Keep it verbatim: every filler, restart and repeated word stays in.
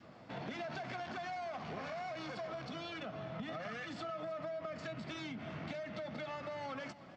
Il attaque à l'intérieur. Oh, il sort le trune. Il est parti sur la roue avant, Max Emsky. Quel tempérament.